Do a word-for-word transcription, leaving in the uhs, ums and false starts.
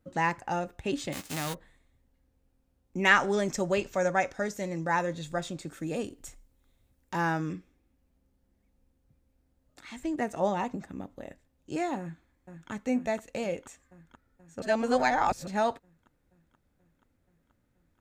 lack of patience, you know, not willing to wait for the right person and rather just rushing to create. Um, I think that's all I can come up with. Yeah, I think that's it. So tell me the way else help.